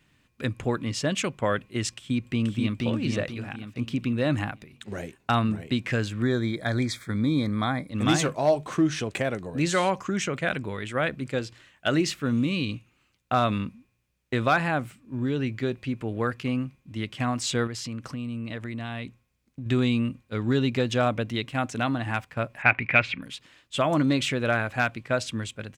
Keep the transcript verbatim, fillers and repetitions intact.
important, essential part is keeping, keeping the employees the that you have and keeping them happy. Right. Um, right. Because really, at least for me, in my in and my these are all crucial categories. These are all crucial categories, right? Because at least for me, um, if I have really good people working, the accounts, servicing, cleaning every night, doing a really good job at the accounts, and I'm going to have cu- happy customers. So I want to make sure that I have happy customers, but at the